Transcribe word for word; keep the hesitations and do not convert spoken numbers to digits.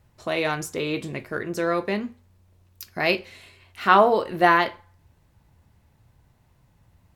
play on stage and the curtains are open, right? How that